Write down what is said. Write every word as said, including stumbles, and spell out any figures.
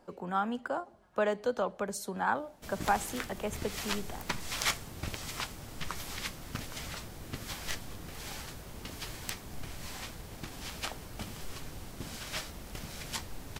econòmica per a tot el personal que faci aquesta activitat.